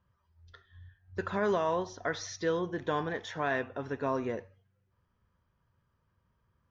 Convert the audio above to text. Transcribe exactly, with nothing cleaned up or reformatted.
The Carlals are still the dominant tribe of the Galyat.